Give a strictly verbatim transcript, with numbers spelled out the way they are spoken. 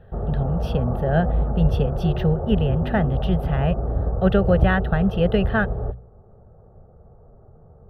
共同谴责，并且祭出一连串的制裁。欧洲国家团结对抗。